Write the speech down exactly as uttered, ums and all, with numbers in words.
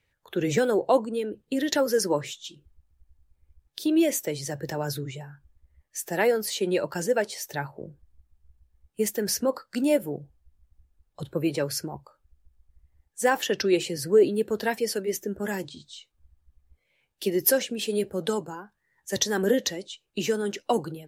który zionął ogniem i ryczał ze złości. — Kim jesteś? — zapytała Zuzia, starając się nie okazywać strachu. — Jestem smok gniewu — odpowiedział smok. — Zawsze czuję się zły i nie potrafię sobie z tym poradzić. Kiedy coś mi się nie podoba, zaczynam ryczeć i zionąć ogniem.